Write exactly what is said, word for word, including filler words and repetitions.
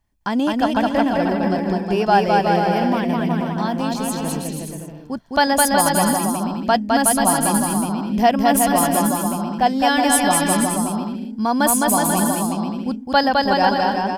ಅನೇಕ ಪಟ್ಟಣಗಳು ಮತ್ತು ದೇವಾಲಯಗಳ ನಿರ್ಮಾಣವನ್ನು ಆದೇಶಿಸಿದರು. ಉತ್ಪಲಸ್ವಾಗಂ, ಪದ್ಮಸ್ವಾಗಂ, ಧರ್ಮಸ್ವಾಗಂ, ಕಲ್ಯಾಣಸ್ವಾಗಂ, ಮಮಸ್ವಾಗಂ, ಉತ್ಪಲಪುರ,